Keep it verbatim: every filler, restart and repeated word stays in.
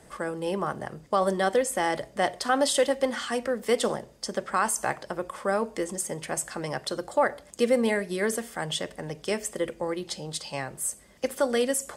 Crow name on them, while another said that Thomas should have been hyper-vigilant to the prospect of a Crow business interest coming up to the court, given their years of friendship and the gifts that had already changed hands. It's the latest